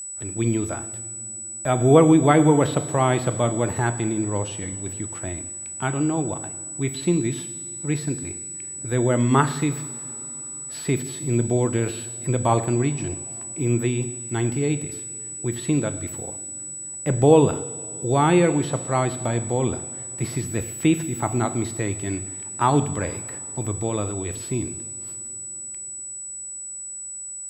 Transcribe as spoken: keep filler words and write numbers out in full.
And we knew that. Uh, were we, why we were surprised about what happened in Russia with Ukraine? I don't know why. We've seen this recently. There were massive shifts in the borders in the Balkan region in the nineteen eighties. We've seen that before. Ebola. Why are we surprised by Ebola? This is the fifth, if I'm not mistaken, outbreak of Ebola that we have seen.